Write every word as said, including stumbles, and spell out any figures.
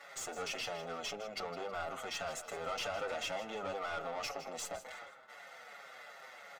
صداشو شنیده باشید، این جمله معروفش هست: تهران شهر قشنگیه ولی مردماش خوب نیستن.